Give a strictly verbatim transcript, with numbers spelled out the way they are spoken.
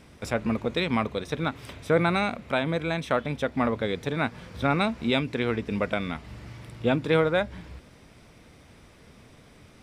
Start ಮಾಡ್ಕೋತೀರಿ ಮಾಡ್ಕೋರಿ ಸರಿನಾ. So ನಾನು ಪ್ರೈಮರಿ ಲೈನ್ ಶಾರ್ಟಿಂಗ್ ಚೆಕ್ ಮಾಡ್ಬೇಕಾಗಿತ್ತು ಸರಿನಾ. ಸೊ ನಾನು ಎಮ್ ತ್ರೀ ಹೊಡಿತೀನಿ ಬಟನ್ನ, ಎಮ್ ತ್ರೀ ಹೊಡೆದೆ